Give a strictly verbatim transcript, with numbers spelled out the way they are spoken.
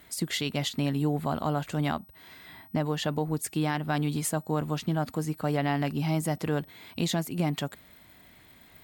szükségesnél jóval alacsonyabb. Nebojsa Bohucki járványügyi szakorvos nyilatkozik a jelenlegi helyzetről, és az igencsak